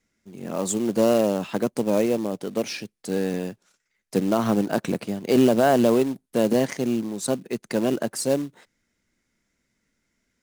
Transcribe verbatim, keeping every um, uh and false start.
يعني اظن ده حاجات طبيعية ما تقدرش ت- تمنعها من اكلك يعني، الا بقى لو انت داخل مسابقة كمال اجسام